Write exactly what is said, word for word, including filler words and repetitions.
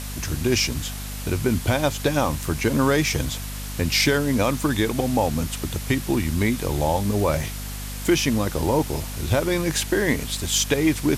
and traditions that have been passed down for generations, and sharing unforgettable moments with the people you meet along the way. Fishing like a local is having an experience that stays with